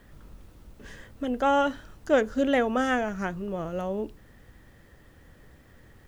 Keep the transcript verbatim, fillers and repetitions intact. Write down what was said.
มันก็เกิดขึ้นเร็วมากอะค่ะคุณหมอแล้ว